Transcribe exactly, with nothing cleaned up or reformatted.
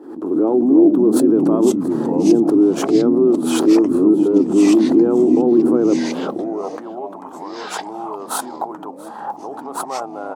Portugal muito acidentado e entre as quedas esteve a de Miguel Oliveira. O piloto português no circuito. Na última semana